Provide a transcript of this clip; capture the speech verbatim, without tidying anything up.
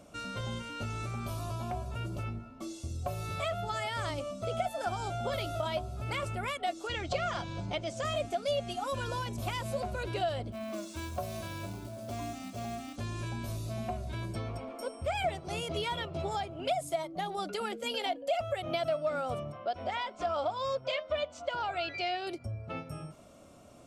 F Y I, because of the whole pudding fight, Master Edna quit her job and decided to leave the Overlord's castle for good. Apparently, the unemployed Miss Etna will do her thing in a different netherworld. But that's a whole different story, dude.